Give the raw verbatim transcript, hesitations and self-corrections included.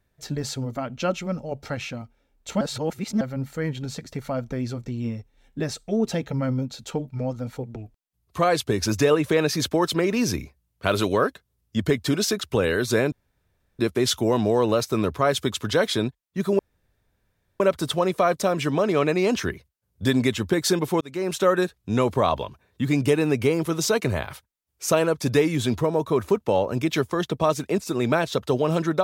to listen without judgment or pressure, twenty-seven, three hundred sixty-five days of the year. Let's all take a moment to talk more than football. Prize Picks is daily fantasy sports made easy. How does it work? You pick two to six players, and if they score more or less than their Prize Picks projection, you can win up to twenty-five times your money on any entry. Didn't get your picks in before the game started? No problem. You can get in the game for the second half. Sign up today using promo code FOOTBALL and get your first deposit instantly matched up to one hundred dollars.